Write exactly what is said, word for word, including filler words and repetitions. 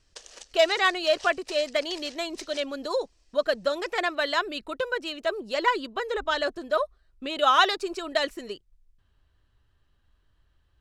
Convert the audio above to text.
కెమెరాను ఏర్పాటు చేయొద్దని నిర్ణయించుకునే ముందు, ఒక దొంగతనం వల్ల మీ కుటుంబ జీవితం ఎలా ఇబ్బందుల పాలవుతుందో మీరు ఆలోచించి ఉండాల్సింది.